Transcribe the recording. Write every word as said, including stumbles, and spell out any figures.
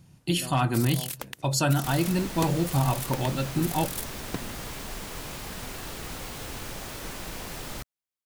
Ich frage mich, ob seine eigenen Europaabgeordneten auch